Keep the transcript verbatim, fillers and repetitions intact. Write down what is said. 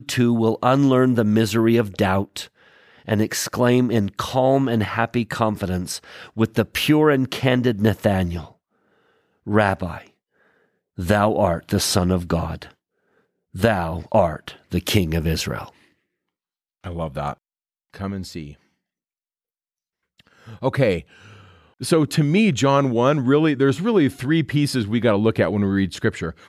too will unlearn the misery of doubt and exclaim in calm and happy confidence with the pure and candid Nathanael, Rabbi, thou art the Son of God. Thou art the King of Israel. I love that. Come and see. Okay. So to me, John one, really, there's really three pieces we got to look at when we read Scripture.